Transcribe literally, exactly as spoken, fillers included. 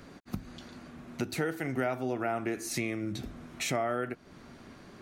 The turf and gravel around it seemed charred.